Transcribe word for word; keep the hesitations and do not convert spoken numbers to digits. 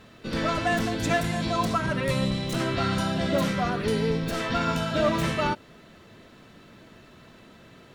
Well, let me tell you, nobody, nobody, nobody, nobody.